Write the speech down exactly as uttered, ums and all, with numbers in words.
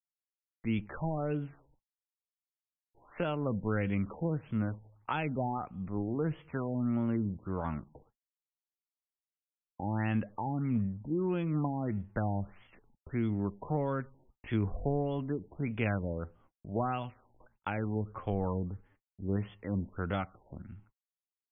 because celebrating Christmas, I got blisteringly drunk. And I'm doing my best to record, to hold it together whilst I record this introduction.